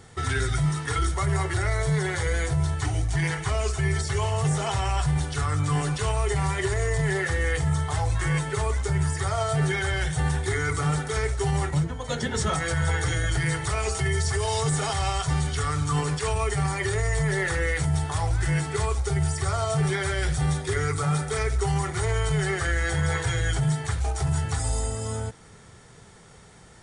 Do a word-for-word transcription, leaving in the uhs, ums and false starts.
Que les vaya bien, tu piel más viciosa, ya no lloraré, aunque yo te extrañe, quédate con piel más viciosa, ya no lloraré, aunque yo te extrañe, quédate con él.